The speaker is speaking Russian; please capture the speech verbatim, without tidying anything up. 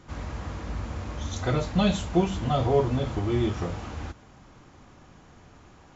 Скоростной спуск на горных лыжах.